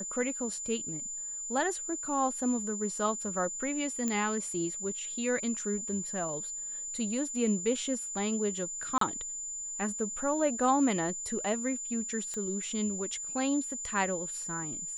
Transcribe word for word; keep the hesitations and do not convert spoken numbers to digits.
a critical statement, let us recall some of the results of our previous analyses which here intrude themselves, to use the ambitious language of Kant, as the prolegomena to every future solution which claims the title of science.